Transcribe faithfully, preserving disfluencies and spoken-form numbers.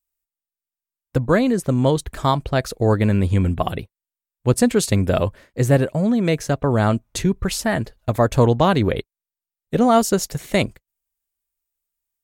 The brain is the most complex organ in the human body. What's interesting, though, is that it only makes up around two percent of our total body weight. It allows us to think.